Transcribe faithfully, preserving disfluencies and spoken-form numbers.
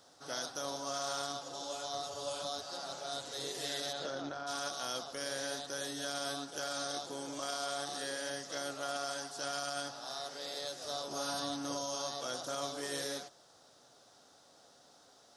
กตวาชนะอเปตยัญจะกุมาเอกราชาวันโนปัทวี